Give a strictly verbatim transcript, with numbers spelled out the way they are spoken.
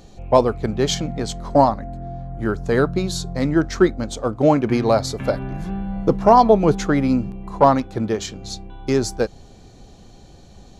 While their condition is chronic, your therapies and your treatments are going to be less effective. The problem with treating chronic conditions is that